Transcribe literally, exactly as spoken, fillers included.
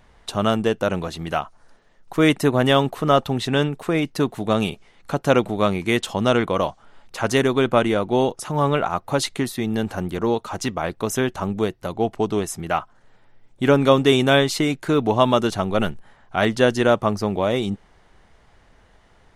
전한 데 따른 것입니다. 쿠웨이트 관영 쿠나 통신은 쿠웨이트 국왕이 카타르 국왕에게 전화를 걸어 자제력을 발휘하고 상황을 악화시킬 수 있는 단계로 가지 말 것을 당부했다고 보도했습니다. 이런 가운데 이날 셰이크 모하마드 장관은 알자지라 방송과의 인...